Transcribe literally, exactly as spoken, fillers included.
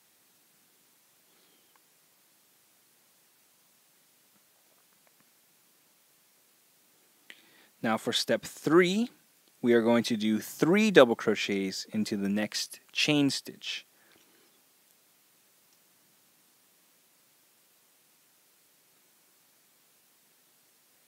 Now for step three, we are going to do three double crochets into the next chain stitch.